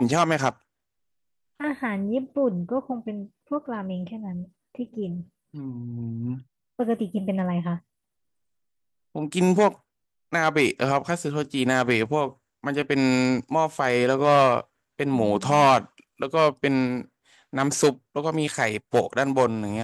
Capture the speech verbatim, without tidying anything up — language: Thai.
คุณชอบไหมครับอาหารญี่ปุ่นก็คงเป็นพวกราเมงแค่นั้นที่กินอืมปกติกินเป็นอะไรคะผมกินพวกนาเบะครับคัตสึโทจินาเบะพวกมันจะเป็นหม้อไฟแล้วก็เป็นหมูทอดแล้วก็เป็นน้ำซุปแล้วก็มีไข่โปะด้านบนอย่างเงี้